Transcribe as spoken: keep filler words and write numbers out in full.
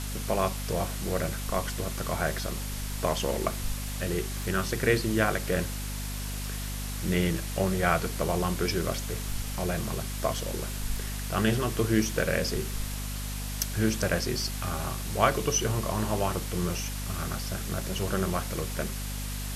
palattua vuoden kaksituhattakahdeksan tasolle. Eli finanssikriisin jälkeen niin on jääty tavallaan pysyvästi alemmalle tasolle. Tämä on niin sanottu hystereesi, hysteresis ää, vaikutus, johon on havahduttu myös ää, näissä, näiden suhdannevaihteluiden